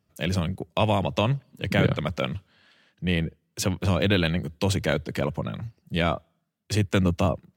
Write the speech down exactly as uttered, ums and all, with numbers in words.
eli se on niin kuin avaamaton ja käyttämätön, Joo. niin se, se on edelleen niin kuin tosi käyttökelpoinen. Ja sitten tota,